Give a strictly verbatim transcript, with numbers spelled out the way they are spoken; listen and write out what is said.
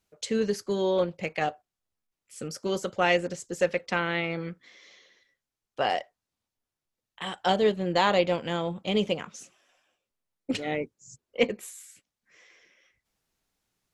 to the school and pick up some school supplies at a specific time. But uh, other than that, I don't know anything else. Yikes. It's